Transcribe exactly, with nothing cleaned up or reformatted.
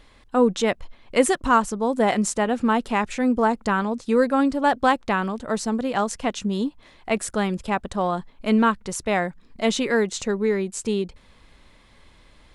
Oh, Jip, is it possible that instead of my capturing Black Donald, you are going to let Black Donald or somebody else catch me?" exclaimed Capitola, in mock despair, as she urged her wearied steed.